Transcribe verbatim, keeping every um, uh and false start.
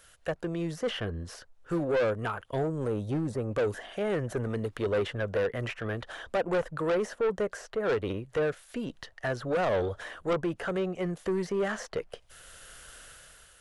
that the musicians, who were not only using both hands in the manipulation of their instrument, but with graceful dexterity their feet as well, were becoming enthusiastic.